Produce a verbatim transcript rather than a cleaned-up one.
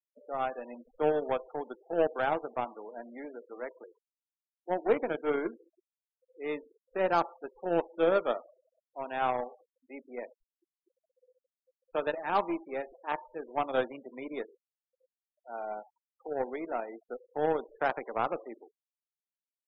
right, and install what's called the Tor browser bundle and use it directly. What we're going to do is set up the Tor server on our V P S so that our V P S acts as one of those intermediate uh, Tor relays that forwards traffic of other people.